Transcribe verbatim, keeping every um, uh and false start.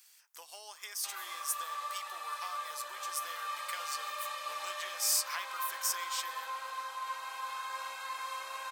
The whole history is that people were hung as witches there because of religious hyperfixation